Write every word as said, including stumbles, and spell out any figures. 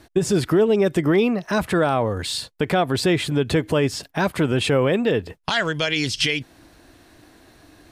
This is Grilling at the Green After Hours, the conversation that took place after the show ended. Hi, everybody. It's Jay.